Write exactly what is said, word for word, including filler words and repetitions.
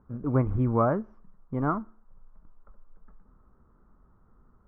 when he was, you know?